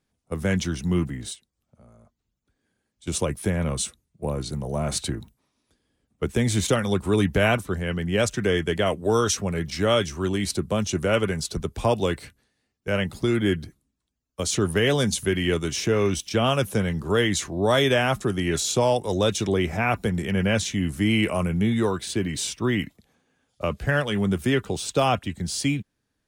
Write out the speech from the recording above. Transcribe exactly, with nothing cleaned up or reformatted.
Avengers movies, uh, just like Thanos was in the last two. But things are starting to look really bad for him. And yesterday they got worse when a judge released a bunch of evidence to the public that included a surveillance video that shows Jonathan and Grace right after the assault allegedly happened in an S U V on a New York City street. Apparently, when the vehicle stopped, you can see